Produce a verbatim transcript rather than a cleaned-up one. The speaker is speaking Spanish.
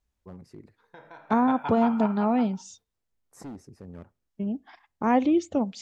domicilio. Ah, pueden de una vez. Sí, sí, señora. ¿Sí? Ah, listo.